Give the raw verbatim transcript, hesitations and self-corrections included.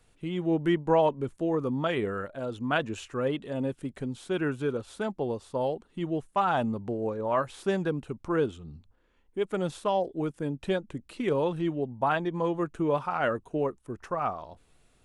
He will be brought before the mayor as magistrate, and if he considers it a simple assault, he will fine the boy or send him to prison. If an assault with intent to kill, he will bind him over to a higher court for trial.